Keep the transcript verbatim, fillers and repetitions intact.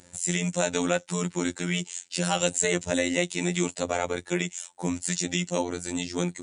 سیلین په دولت تور پورې کوي چې هغه څه یې په لیلیه کې نه دي ورته برابر کړي، کوم څه چې دوی په ورځني ژوند کې